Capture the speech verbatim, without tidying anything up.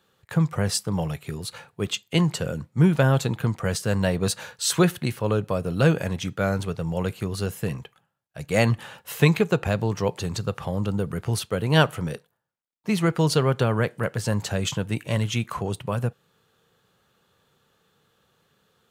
compress the molecules, which in turn move out and compress their neighbours, swiftly followed by the low energy bands where the molecules are thinned. Again, think of the pebble dropped into the pond and the ripple spreading out from it. These ripples are a direct representation of the energy caused by the